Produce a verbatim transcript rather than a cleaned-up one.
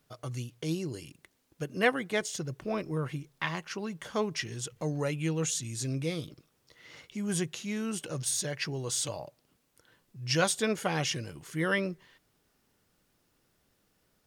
of the A-League, but never gets to the point where he actually coaches a regular season game. He was accused of sexual assault. Justin Fashanu, fearing